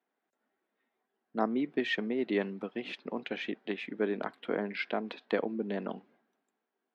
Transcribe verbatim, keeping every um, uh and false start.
Namibische Medien berichten unterschiedlich über den aktuellen Stand der Umbenennung.